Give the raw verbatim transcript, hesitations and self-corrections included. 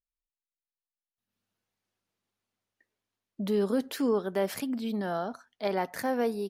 De retour d'Afrique du Nord, elle a travaillé